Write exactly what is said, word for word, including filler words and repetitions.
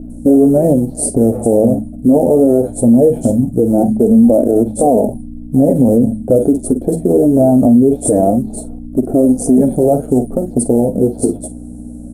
There remains, therefore, no other explanation than that given by Aristotle, namely, that this particular man understands because the intellectual principle is his